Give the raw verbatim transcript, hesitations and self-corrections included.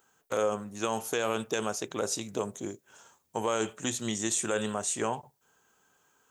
euh, disons, faire un thème assez classique. Donc, euh, on va plus miser sur l'animation.